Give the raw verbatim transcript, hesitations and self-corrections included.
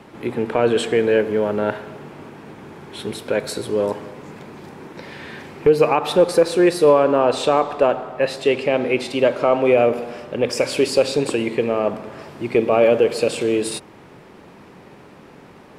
You can pause your screen there if you want uh, some specs as well. Here's the optional accessory. So on uh, shop dot s j cam h d dot com we have an accessory section, so you can uh, you can buy other accessories.